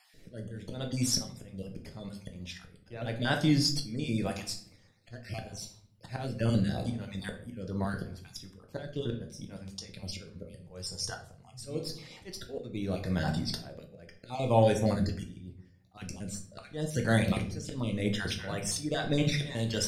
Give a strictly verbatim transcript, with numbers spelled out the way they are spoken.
Like there's going to be something that becomes mainstream. Yeah. Like Matthews, to me, like it's has has done that. You know, I mean, their you know their marketing's been super effective. It's you know they've taken a certain brand voice and stuff. And like so, it's it's cool to be like a Matthews guy, but like I've always wanted to be against against the grain. Like it's just in my nature to like see that mainstream and just